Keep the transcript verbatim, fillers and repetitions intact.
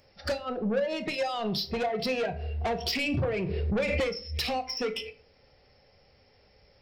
gone way beyond the idea of tinkering with this toxic